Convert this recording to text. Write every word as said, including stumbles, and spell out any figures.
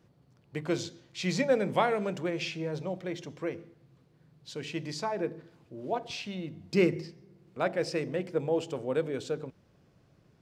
because she's in an environment where she has no place to pray. So she decided what she did, like I say, make the most of whatever your circumstances.